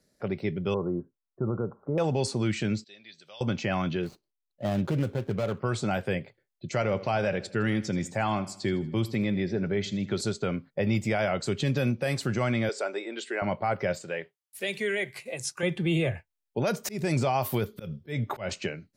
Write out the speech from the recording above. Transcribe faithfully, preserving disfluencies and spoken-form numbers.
capabilities to look at scalable solutions to India's development challenges, and couldn't have picked a better person, I think, to try to apply that experience and these talents to boosting India's innovation ecosystem at Niti Aayog. So Chintan, thanks for joining us on the Industry Nama podcast today. Thank you, Rick. It's great to be here. Well, let's tee things off with the big question.